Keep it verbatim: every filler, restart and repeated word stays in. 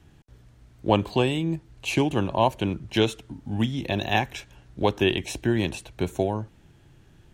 When playing, children often just re-enact what they experienced before.